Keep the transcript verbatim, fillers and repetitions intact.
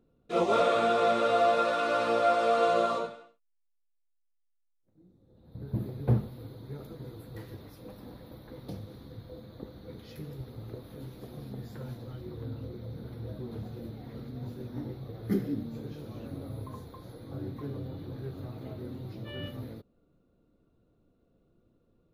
The world.